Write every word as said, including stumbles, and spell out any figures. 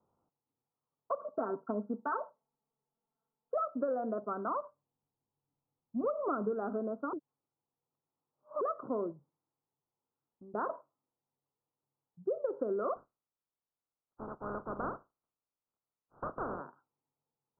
Hôpital principal, place de l'Indépendance, monument de la Renaissance, Lac Rose, Ndar, Djiddah Sello, Farafenni,